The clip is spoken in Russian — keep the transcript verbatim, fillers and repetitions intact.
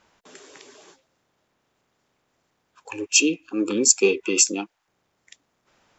включи английская песня